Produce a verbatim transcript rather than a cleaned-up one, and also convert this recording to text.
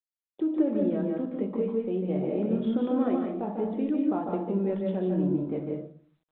Tuttavia, tutte queste idee non sono mai state sviluppate commercialmente.